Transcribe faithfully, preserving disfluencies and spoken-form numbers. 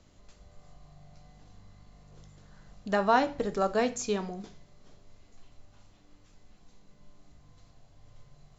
давай предлагай тему